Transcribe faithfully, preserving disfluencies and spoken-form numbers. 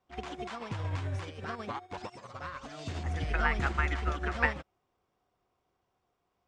Keep it going, keep it going. I just feel like I might as well come back.